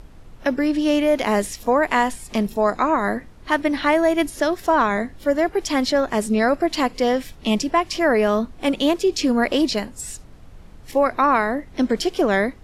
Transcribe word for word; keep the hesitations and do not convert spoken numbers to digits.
abbreviated as four S and four R, have been highlighted so far for their potential as neuroprotective, antibacterial, and anti-tumor agents. four R, in particular,